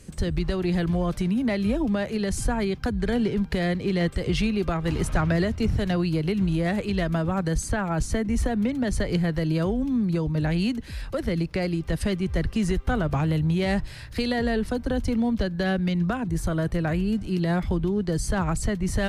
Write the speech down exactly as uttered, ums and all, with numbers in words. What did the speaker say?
بدورها المواطنين اليوم إلى السعي قدر الإمكان إلى تأجيل بعض الاستعمالات الثانوية للمياه إلى ما بعد الساعة السادسة من مساء هذا اليوم يوم العيد، وذلك لتفادي تركيز الطلب على المياه خلال الفترة الممتدة من بعد صلاة العيد إلى حدود الساعة السادسة